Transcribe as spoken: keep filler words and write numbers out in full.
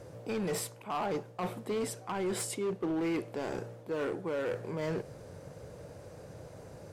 In spite of this, I still believe that there were many